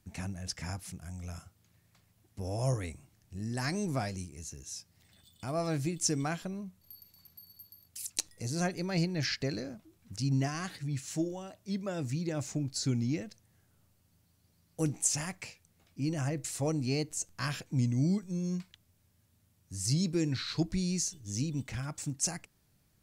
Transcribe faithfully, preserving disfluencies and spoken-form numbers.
kann als Karpfenangler. Boring. Langweilig ist es. Aber was willst du machen? Es ist halt immerhin eine Stelle, die nach wie vor immer wieder funktioniert. Und zack, innerhalb von jetzt acht Minuten, sieben Schuppis, sieben Karpfen, zack,